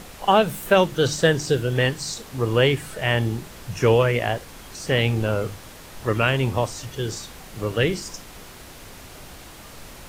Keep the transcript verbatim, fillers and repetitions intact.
I've felt a sense of immense relief and joy at seeing the remaining hostages released.